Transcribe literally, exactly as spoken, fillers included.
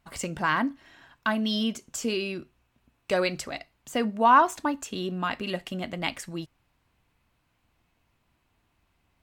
marketing plan, I need to go into it. So whilst my team might be looking at the next week,